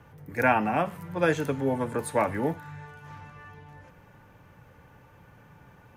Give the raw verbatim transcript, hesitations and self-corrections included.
grana. Bodajże to było we Wrocławiu.